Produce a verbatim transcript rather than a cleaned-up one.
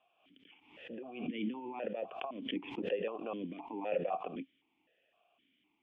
They know a lot about the politics, but they don't know a lot about the